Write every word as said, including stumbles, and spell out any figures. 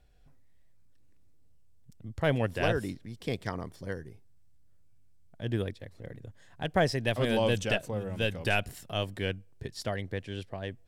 Probably more depth. Flaherty, you can't count on Flaherty. I do like Jack Flaherty, though. I'd probably say definitely the, de- the depth of good p- starting pitchers is probably